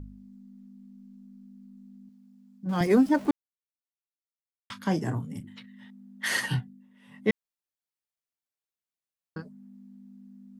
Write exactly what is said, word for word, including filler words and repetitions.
まあ、よんひゃく高いだろうね。え